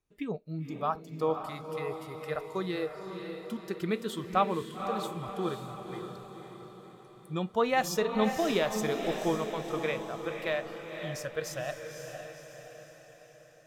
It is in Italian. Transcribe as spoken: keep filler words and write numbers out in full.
più un dibattito che, che, che, che raccoglie tutte, che mette sul tavolo tutte le sfumature di un argomento. Non puoi essere, non puoi essere Ocon contro Greta, perché in sé per sé